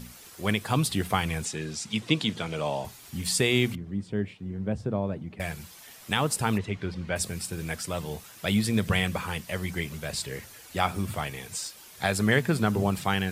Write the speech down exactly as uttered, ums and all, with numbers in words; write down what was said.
when it comes to your finances, you think you've done it all. You've saved, you've researched, and you've invested all that you can. Now it's time to take those investments to the next level by using the brand behind every great investor, Yahoo Finance. As America's number one finance